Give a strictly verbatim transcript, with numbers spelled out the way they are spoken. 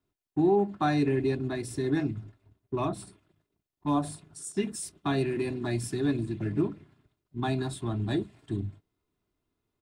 four pi radian by seven plus cos six pi radian by seven is equal to minus one by two.